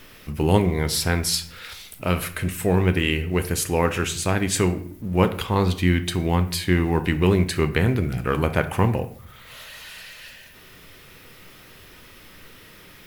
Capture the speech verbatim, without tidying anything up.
belonging, a sense of conformity with this larger society. So what caused you to want to, or be willing to abandon that or let that crumble?